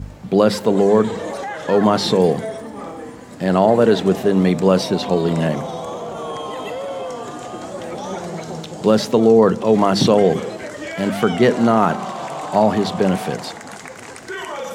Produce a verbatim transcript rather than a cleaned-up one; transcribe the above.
Bless the Lord, O my soul, and all that is within me, bless his holy name. Bless the Lord, O my soul, and forget not all his benefits,